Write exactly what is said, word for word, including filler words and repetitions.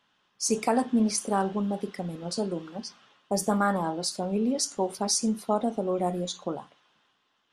Si cal administrar algun medicament als alumnes, es demana a les famílies que ho facin fora de l'horari escolar.